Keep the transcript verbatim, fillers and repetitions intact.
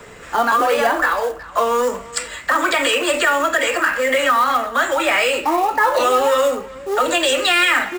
Ờ mà mày uống đậu. Ừ. Tao không có trang điểm gì hết trơn á, tao để cái mặt kia đi rồi, mới ngủ dậy. Ồ tao vậy. Ừ. Đừng trang điểm nha.